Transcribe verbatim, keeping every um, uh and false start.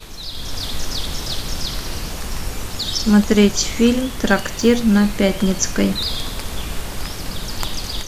смотреть фильм трактир на пятницкой